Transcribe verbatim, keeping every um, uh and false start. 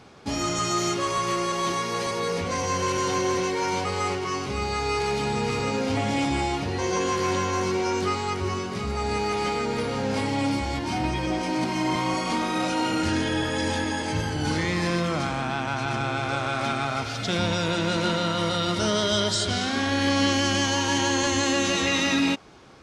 We're after